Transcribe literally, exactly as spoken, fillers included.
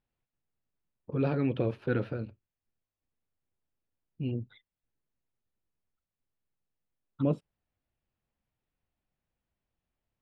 كل حاجة متوفرة فعلا. مم. مصر.